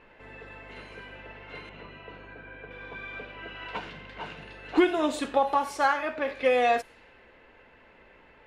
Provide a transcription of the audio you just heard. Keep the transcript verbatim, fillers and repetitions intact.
Qui non si può passare perché